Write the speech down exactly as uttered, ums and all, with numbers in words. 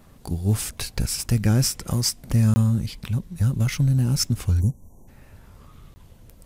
Gruft, das ist der Geist aus der, ich glaube, ja, war schon in der ersten Folge.